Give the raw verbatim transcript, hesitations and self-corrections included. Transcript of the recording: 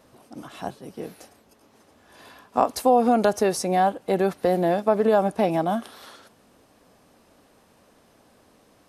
Men herregud. Ja, tvåhundratusingar är du uppe i nu. Vad vill du göra med pengarna?